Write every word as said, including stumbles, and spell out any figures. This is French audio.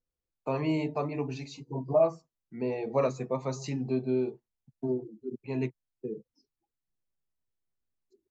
T'as mis, t'as mis l'objectif en place, mais voilà, c'est pas facile de, de, de, de bien l'exécuter.